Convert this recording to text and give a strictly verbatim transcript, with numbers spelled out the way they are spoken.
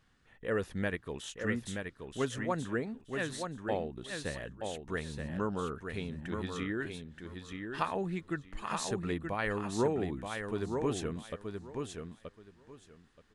Arithmetical streets, Arithmetical was streets, wondering, was as wondering, all the sad spring sad murmur spring came, to murmur ears, came to his ears, how he could possibly he could buy a rose for the bosom, for the bosom,